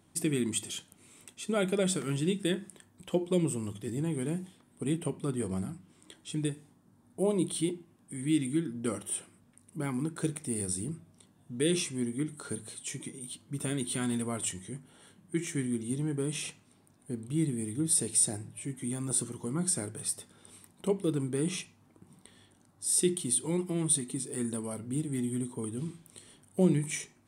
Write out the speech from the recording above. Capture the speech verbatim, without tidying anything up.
de verilmiştir. Şimdi arkadaşlar öncelikle toplam uzunluk dediğine göre burayı topla diyor bana. Şimdi on iki virgül dört. Ben bunu kırk diye yazayım. beş virgül kırk. Çünkü bir tane iki haneli var çünkü. üç virgül yirmi beş ve bir virgül seksen. Çünkü yanına sıfır koymak serbest. Topladım beş. sekiz, on, on sekiz elde var. bir virgülü koydum. on üç,